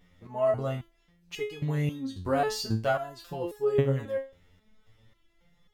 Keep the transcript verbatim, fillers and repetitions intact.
and marbling, chicken wings, breasts, and thighs full of flavor, and they're